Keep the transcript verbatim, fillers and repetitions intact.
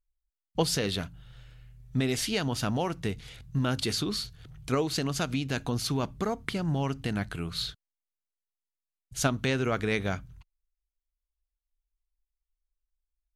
Ou seja, merecíamos a morte, mas Jesus trouxe-nos a vida com sua própria morte na cruz. São Pedro agrega: